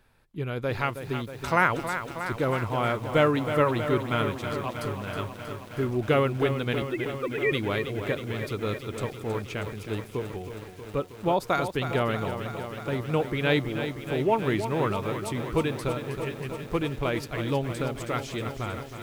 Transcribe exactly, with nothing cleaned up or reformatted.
You know, they have the clout to go and hire very, very good managers up till now who will go and win them any, anyway or get them into the, the top four in Champions League football. But whilst that has been going on, they've not been able, for one reason or another, to put into put in place a long-term strategy and a plan.